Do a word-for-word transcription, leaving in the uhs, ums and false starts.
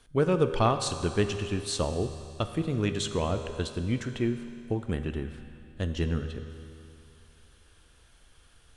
Whether the parts of the vegetative soul are fittingly described as the nutritive, augmentative, and generative.